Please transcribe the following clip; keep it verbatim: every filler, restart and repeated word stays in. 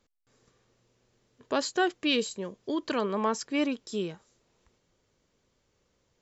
поставь песню утро на москве реке